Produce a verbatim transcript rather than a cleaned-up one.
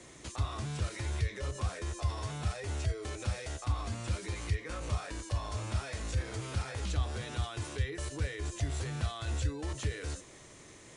I'm chugging gigabytes all night tonight. I'm chugging gigabytes all night tonight. Jumping on space waves, juicing on jewel jibs.